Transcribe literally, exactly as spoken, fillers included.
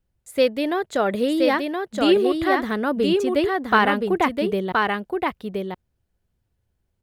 ସେଦିନ ଚଢ଼େଇଆ ଦିମୁଠା ଧାନ ବିଞ୍ଚିଦେଇ ପାରାଙ୍କୁ ଡାକିଦେଲା ପାରାଙ୍କୁ ଡାକିଦେଲା ।